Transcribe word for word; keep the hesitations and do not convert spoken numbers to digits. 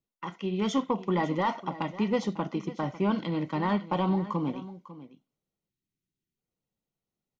Adquirió su popularidad a partir de su participación en el canal Paramount Comedy.